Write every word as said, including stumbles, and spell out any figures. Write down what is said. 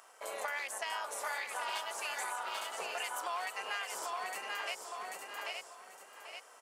for ourselves, for our communities. But it's more than that. It's more than that. It's more than that.